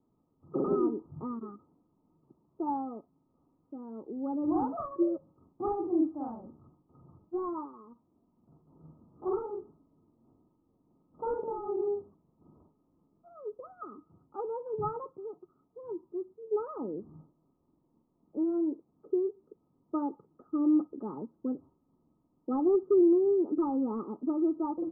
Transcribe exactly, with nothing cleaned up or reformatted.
And, uh, so, so, what are we doing? Origin story. Yeah. Come on. Come on, Daddy. Oh, yeah. Oh, there's a lot of plants. This is nice. And cute, but come, guys. What, what does he mean by that? What does that